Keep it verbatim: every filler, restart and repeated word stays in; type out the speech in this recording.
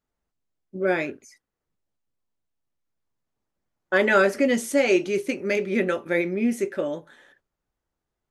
Right. I know, I was gonna say, do you think maybe you're not very musical?